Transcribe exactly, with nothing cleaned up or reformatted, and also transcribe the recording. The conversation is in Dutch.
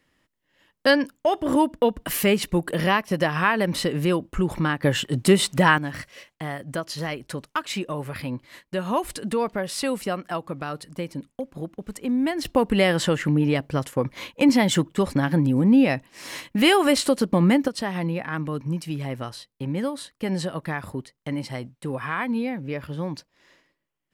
Een oproep op Facebook raakte de Haarlemse wielploegmakers dusdanig uh, dat zij tot actie overging. De hoofddorper Sylvian Elkerbout deed een oproep op het immens populaire social media platform in zijn zoektocht naar een nieuwe nier. Wil wist tot het moment dat zij haar nier aanbood niet wie hij was. Inmiddels kenden ze elkaar goed en is hij door haar nier weer gezond.